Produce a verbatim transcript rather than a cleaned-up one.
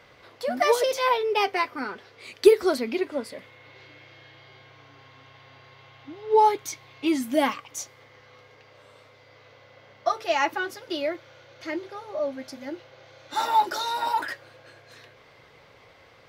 Do you guys what? see that in that background? Get it closer, get it closer. What is that? Okay, I found some deer. Time to go over to them. Honk, honk!